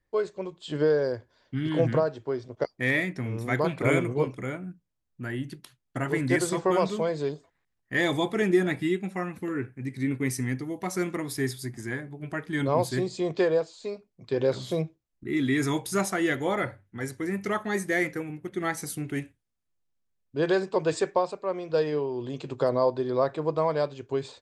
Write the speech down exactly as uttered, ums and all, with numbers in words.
Depois, quando tu tiver e comprar Uhum. depois, no caso. É, então, tu Hum, vai bacana. comprando, Go- comprando. Daí, tipo, pra Gostei vender das só quando. informações aí. É, eu vou aprendendo aqui, conforme for adquirindo conhecimento, eu vou passando pra você, se você quiser, vou compartilhando com Não, sim, você. sim, interessa sim. Interessa Então, sim. beleza, eu vou precisar sair agora, mas depois a gente troca mais ideia, então vamos continuar esse assunto aí. Beleza, então, daí você passa pra mim daí o link do canal dele lá que eu vou dar uma olhada depois.